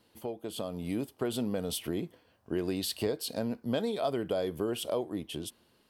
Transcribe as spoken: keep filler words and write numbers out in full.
focus on youth prison ministry, release kits, and many other diverse outreaches.